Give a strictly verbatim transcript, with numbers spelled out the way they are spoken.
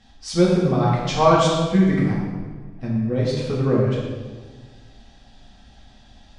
Smith and Mike charged through the gap and raced for the road.